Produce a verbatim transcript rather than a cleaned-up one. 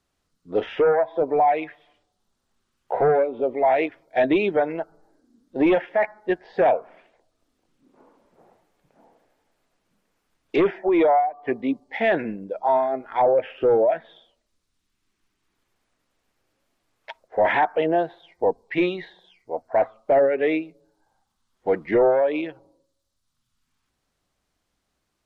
the source of life, cause of life, and even the effect itself. If we are to depend on our source for happiness, for peace, for prosperity, for joy,